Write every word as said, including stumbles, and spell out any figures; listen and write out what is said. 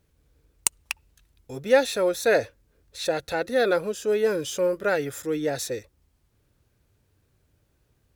Obi ahyɛ wo sɛ hyɛ atade a n'ahosuo yɛ nson bere a yɛforo yi ase.